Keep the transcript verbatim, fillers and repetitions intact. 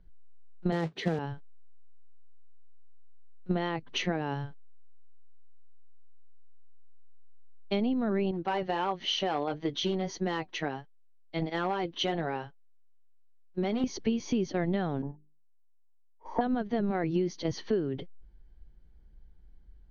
Mactra, Mactra. Any marine bivalve shell of the genus Mactra, and allied genera. Many species are known. Some of them are used as food.